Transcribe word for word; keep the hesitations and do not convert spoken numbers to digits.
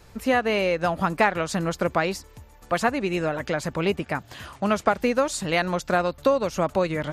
La de don Juan Carlos en nuestro país pues ha dividido a la clase política. Unos partidos le han mostrado todo su apoyo y